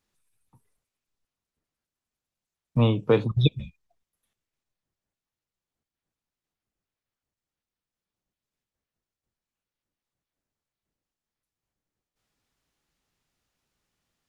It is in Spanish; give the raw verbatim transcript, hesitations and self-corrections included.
Y pues